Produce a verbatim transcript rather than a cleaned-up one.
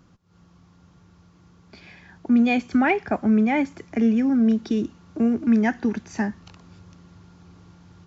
У меня есть майка, у меня есть lil mikey, у меня Турция.